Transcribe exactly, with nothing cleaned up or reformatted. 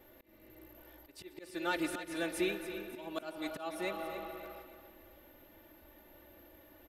The chief guest tonight, His Excellency Muhammad Azmi Tasim.